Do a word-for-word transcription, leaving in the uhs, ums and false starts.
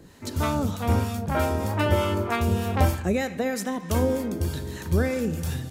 Oh, yet there's that bold, brave